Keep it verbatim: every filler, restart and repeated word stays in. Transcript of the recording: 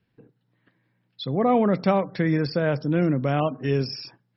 So what I want to talk to you this afternoon about is